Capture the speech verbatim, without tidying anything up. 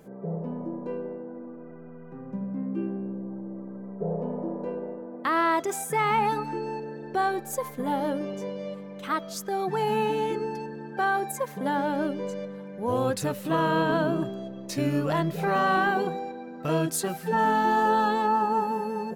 Add a sail, boats afloat. Catch the wind, boats afloat. Water flow to and fro, boats afloat.